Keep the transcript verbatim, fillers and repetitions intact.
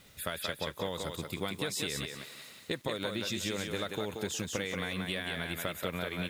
faccia qualcosa tutti quanti assieme, e poi la decisione della Corte Suprema indiana di far tornare in